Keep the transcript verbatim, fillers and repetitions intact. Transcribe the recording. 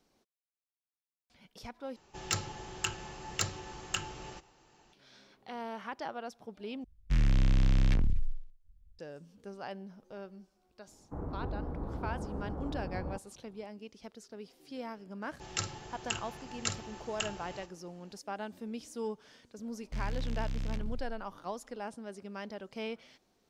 Ich habe, glaube ich äh, hatte aber das Problem, das ist ein, ähm, das war dann quasi mein Untergang, was das Klavier angeht. Ich habe das, glaube ich, vier Jahre gemacht, habe dann aufgegeben, ich habe im Chor dann weitergesungen und das war dann für mich so das Musikalische und da hat mich meine Mutter dann auch rausgelassen, weil sie gemeint hat, okay,